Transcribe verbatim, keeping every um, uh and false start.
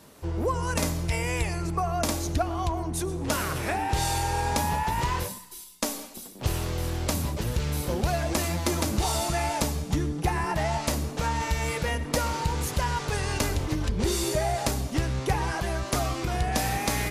What it is, but it's gone to my head. Well, if you want it, you got it, baby. Don't stop it if you need it. You got it from me.